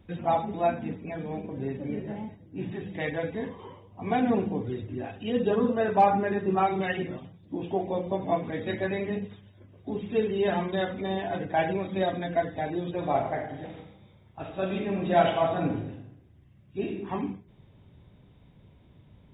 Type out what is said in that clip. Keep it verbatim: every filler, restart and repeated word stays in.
बापू बात जितने लोगों को भेज दिए थे इस कैडर के, मैंने उनको भेज दिया। ये जरूर मेरे बात मेरे दिमाग में आई, उसको हम कैसे करेंगे, उसके लिए हमने अपने अधिकारियों से, अपने कर्मचारियों से वार्ता की और सभी ने मुझे आश्वासन दिया कि हम